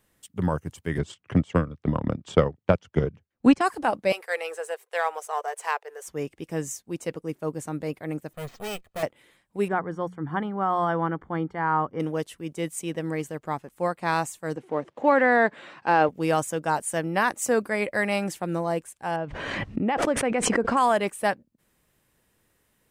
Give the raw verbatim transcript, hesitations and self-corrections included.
the market's biggest concern at the moment. So that's good. We talk about bank earnings as if they're almost all that's happened this week because we typically focus on bank earnings the first week. But we got results from Honeywell, I want to point out, in which we did see them raise their profit forecast for the fourth quarter. Uh, we also got some not so great earnings from the likes of Netflix, I guess you could call it, except